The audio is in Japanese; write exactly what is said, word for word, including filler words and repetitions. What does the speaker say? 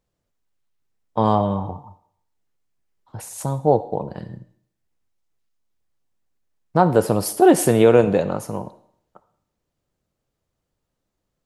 ああ、発散方法ね。なんだ、そのストレスによるんだよな、その、